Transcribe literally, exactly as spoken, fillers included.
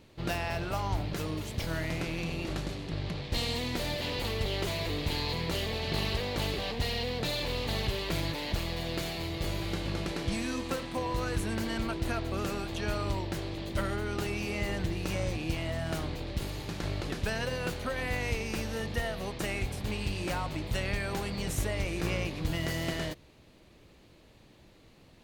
That long blues train. You put poison in my cup of joe early in the A M. You better pray the devil takes me. I'll be there when you say amen.